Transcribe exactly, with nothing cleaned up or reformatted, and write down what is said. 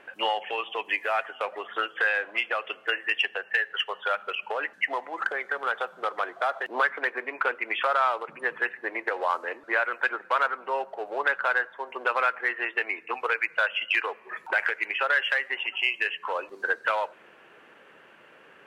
Nu au fost obligate sau constrânse nici de autorități de cetățeni să-și construiască școli și mă bucur că intrăm în această normalitate. Numai să ne gândim că în Timișoara vorbim de trei sute de mii de oameni, iar în periurban avem două comune care sunt undeva la treizeci de mii, Dumbrăvița și Girocul. Dacă Timișoara are șaizeci și cinci de școli în rețeaua